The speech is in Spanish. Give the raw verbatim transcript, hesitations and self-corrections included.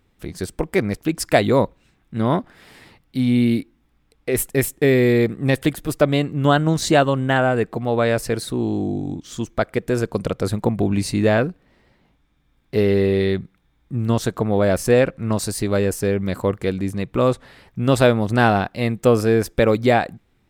Netflix, es porque Netflix cayó, ¿no? Y es, es, eh, Netflix pues también no ha anunciado nada de cómo vaya a ser su, sus paquetes de contratación con publicidad. Eh, no sé cómo vaya a ser, no sé si vaya a ser mejor que el Disney Plus, no sabemos nada. Entonces, pero ya